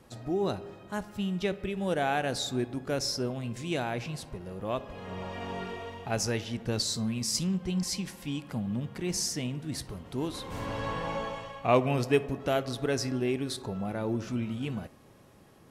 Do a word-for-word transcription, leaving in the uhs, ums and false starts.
Lisboa, a fim de aprimorar a sua educação em viagens pela Europa. As agitações se intensificam num crescendo espantoso. Alguns deputados brasileiros, como Araújo Lima